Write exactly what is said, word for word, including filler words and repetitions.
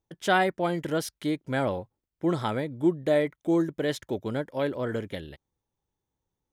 चाय point rusk cake मेळ्ळो, पूण हांवें good diet cold pressed coconut oil order केल्लें.